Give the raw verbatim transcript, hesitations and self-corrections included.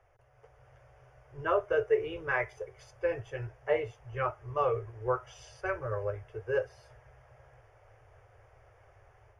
Note that the Emacs extension Ace Jump Mode works similarly to this.